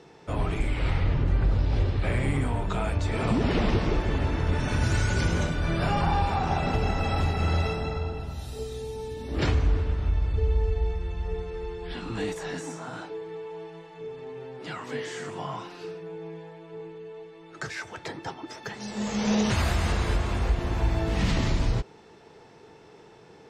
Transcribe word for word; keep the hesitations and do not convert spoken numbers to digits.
道理没有感情。人为财死，鸟为食亡。可是我真他妈不甘心。